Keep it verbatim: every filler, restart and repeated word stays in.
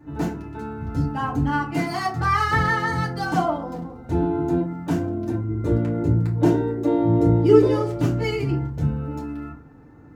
Stop knocking at my door. You used to be